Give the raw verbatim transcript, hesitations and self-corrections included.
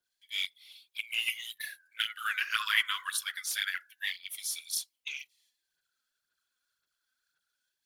Number in L A number so they can say they have three offices.